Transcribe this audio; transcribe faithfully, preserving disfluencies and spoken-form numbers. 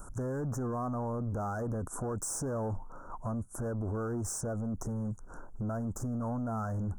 There, Geronimo died at Fort Sill on February seventeenth, nineteen oh nine,